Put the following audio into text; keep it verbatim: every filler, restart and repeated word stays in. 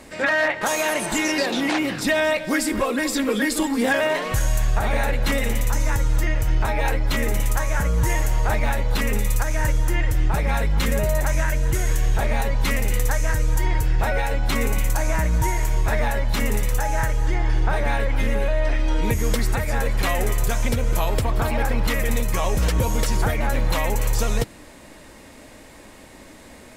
I gotta get it, that linear jack. We see police and release what we had. I gotta get it. I gotta get it. I gotta get it. I gotta get it. I gotta get it. I gotta get it. I gotta get it. I gotta get it. I gotta get it. I gotta get it. I gotta get it. I gotta get it. I gotta get it. I gotta get it. I gotta get it. Nigga, we stick to the code. Ducking the pole. Fuck off, make them give in and go. Yo, bitches ready to roll. So let